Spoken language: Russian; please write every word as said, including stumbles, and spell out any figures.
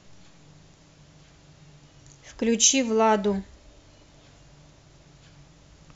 включи владу